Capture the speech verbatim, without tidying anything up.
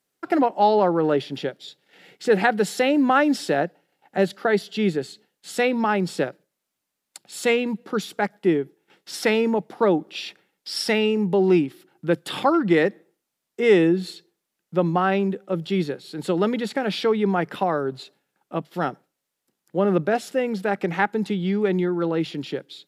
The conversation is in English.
talking about all our relationships. He said, have the same mindset as Christ Jesus. Same mindset, same perspective, same approach, same belief. The target is the mind of Jesus. And so let me just kind of show you my cards up front. One of the best things that can happen to you and your relationships